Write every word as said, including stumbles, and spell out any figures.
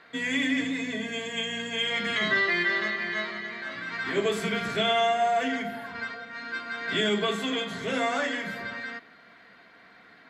يا بصرة خايف يا بصرة خايف